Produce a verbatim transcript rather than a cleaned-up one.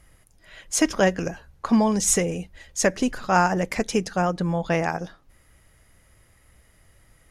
Cette règle, comme on le sait, s'appliquera à la cathédrale de Montréal.